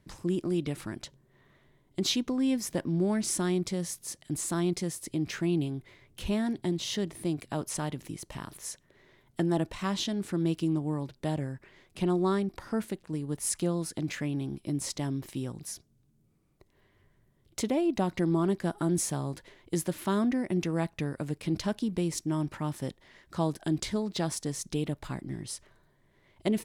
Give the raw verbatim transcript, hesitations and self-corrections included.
completely different. And she believes that more scientists and scientists in training can and should think outside of these paths, and that a passion for making the world better can align perfectly with skills and training in STEM fields. Today, Doctor Monica Unseld is the founder and director of a Kentucky-based nonprofit called Until Justice Data Partners. And if